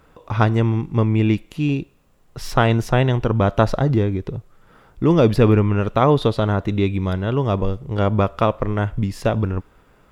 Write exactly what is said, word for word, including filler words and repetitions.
hanya memiliki sign-sign yang terbatas aja gitu. Lu nggak bisa benar-benar tahu suasana hati dia gimana, lu nggak bak- nggak bakal pernah bisa bener